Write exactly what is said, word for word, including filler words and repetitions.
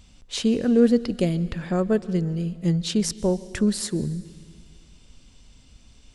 She alluded again to Herbert Linley, and she spoke too soon.